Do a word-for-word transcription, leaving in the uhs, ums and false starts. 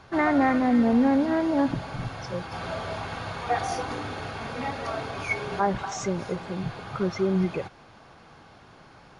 Na na na na na na na. I have to sing it with him because he and he get